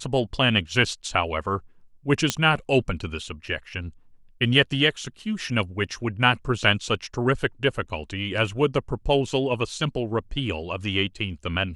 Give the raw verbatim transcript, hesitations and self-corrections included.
possible plan exists, however, which is not open to this objection, and yet the execution of which would not present such terrific difficulty as would the proposal of a simple repeal of the eighteenth Amendment.